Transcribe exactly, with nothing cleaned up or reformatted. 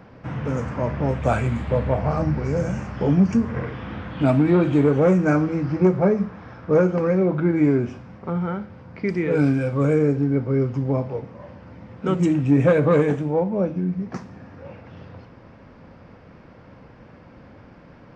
Papa Tahim, Papa Hamburg, Pomutu, Namio Girafai, Namni Girafai, where the real curious. Uh huh, curious. Never had to go to Papa. Not did you have a head to Papa?